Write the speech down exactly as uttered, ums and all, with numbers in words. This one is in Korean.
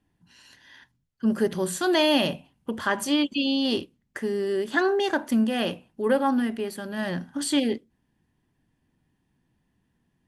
그럼 그게 더 순해. 그리고 바질이 그 향미 같은 게 오레가노에 비해서는 확실히